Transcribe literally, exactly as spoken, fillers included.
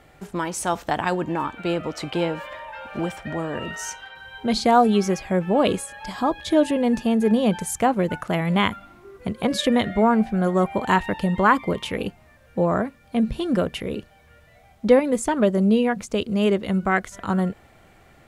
of myself that I would not be able to give with words. Michelle uses her voice to help children in Tanzania discover the clarinet, an instrument born from the local African blackwood tree, or Mpingo tree. During the summer, the New York State native embarks on an